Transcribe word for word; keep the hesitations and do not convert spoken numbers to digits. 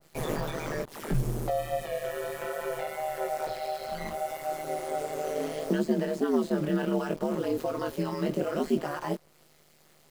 Nos interesamos en primer lugar por la información meteorológica.